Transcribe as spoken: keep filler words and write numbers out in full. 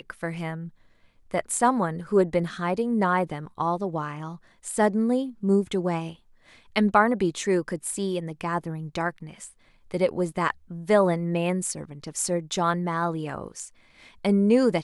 for him that someone who had been hiding nigh them all the while suddenly moved away, and Barnaby True could see in the gathering darkness that it was that villain manservant of Sir John Malyoe's, and knew that